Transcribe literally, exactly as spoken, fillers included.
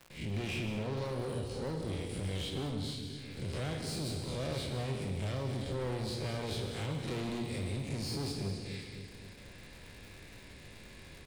Condition no longer appropriate for their students. The practices of class rank and valedictorian status are outdated and inconsistent